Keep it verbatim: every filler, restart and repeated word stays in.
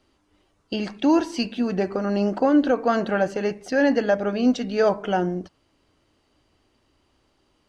Il tour si chiude con un incontro contro la selezione della provincia di Auckland.